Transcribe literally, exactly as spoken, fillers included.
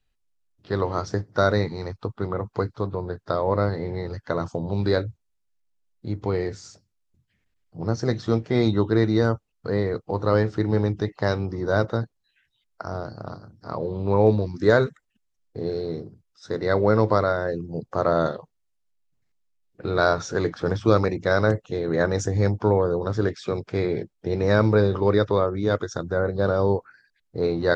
que los hace estar en, en estos primeros puestos donde está ahora en el escalafón mundial. Y pues una selección que yo creería eh, otra vez firmemente candidata a, a- a un nuevo mundial. Eh, sería bueno para, el, mu- para las selecciones sudamericanas que vean ese ejemplo de una selección que tiene hambre de gloria todavía, a pesar de haber ganado eh, ya